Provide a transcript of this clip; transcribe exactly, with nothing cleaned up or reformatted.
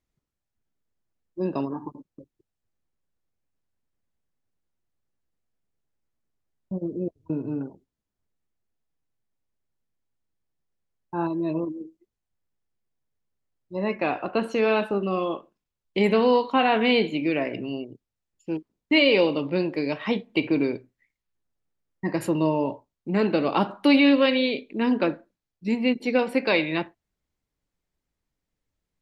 文化もなかった。うんうんうんうん。ああ、なるほど。いや、なんか私はその、江戸から明治ぐらいの、その西洋の文化が入ってくる、なんかその、なんだろう、あっという間になんか全然違う世界になって、